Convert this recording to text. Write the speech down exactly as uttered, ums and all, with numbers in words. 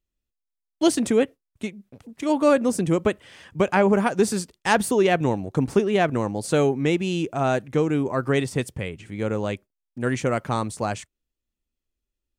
listen to it. Go go ahead and listen to it. But but I would ha- this is absolutely abnormal, completely abnormal. So maybe uh, go to our greatest hits page. If you go to like nerdyshow.com slash